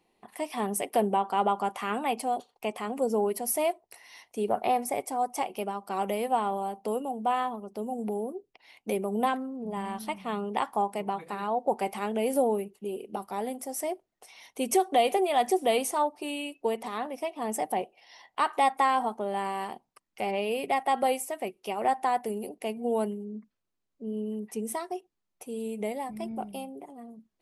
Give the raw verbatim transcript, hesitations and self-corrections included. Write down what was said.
Khách hàng sẽ cần báo cáo báo cáo tháng này cho cái tháng vừa rồi cho sếp, thì bọn em sẽ cho chạy cái báo cáo đấy vào à, tối mùng ba hoặc là tối mùng bốn, để mùng năm là khách hàng đã có cái báo cáo của cái tháng đấy rồi để báo cáo lên cho sếp. Thì trước đấy, tất nhiên là trước đấy sau khi cuối tháng thì khách hàng sẽ phải up data, hoặc là cái database sẽ phải kéo data từ những cái nguồn ừm, chính xác ấy. Thì đấy là cách bọn em đã làm.